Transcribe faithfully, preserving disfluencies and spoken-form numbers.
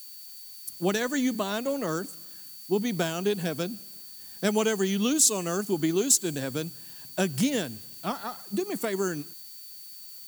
Whatever you bind on earth will be bound in heaven, and whatever you loose on earth will be loosed in heaven. Again, I, I, do me a favor and